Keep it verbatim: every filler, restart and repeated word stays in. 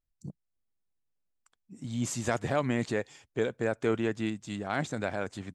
Isso, exato, realmente, é, pela, pela teoria de, de Einstein, da relatividade,